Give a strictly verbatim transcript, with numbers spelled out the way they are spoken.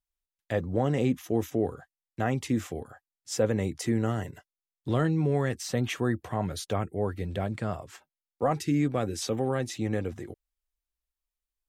at one eight four four, nine two four, seven eight two nine. Learn more at sanctuary promise dot oregon dot gov. Brought to you by the Civil Rights Unit of the